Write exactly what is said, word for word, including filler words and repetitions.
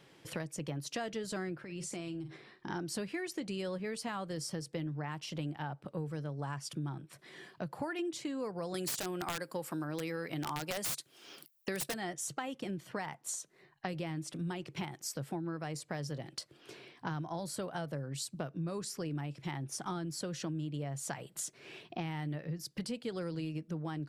Threats against judges are increasing. Um, so here's the deal. Here's how this has been ratcheting up over the last month. According to a Rolling Stone article from earlier in August, there's been a spike in threats against Mike Pence, the former vice president, um, also others, but mostly Mike Pence on social media sites. And it's particularly the one